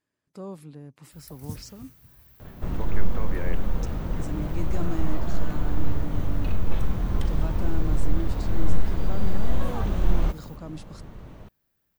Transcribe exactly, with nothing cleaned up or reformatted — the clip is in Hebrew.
טוב לפרופסור וולפסון. בוקר טוב, יעל. אז אני אגיד גם לטובת המאזינים שיש לנו איזה קרבה מאוד מאוד רחוקה משפחתית.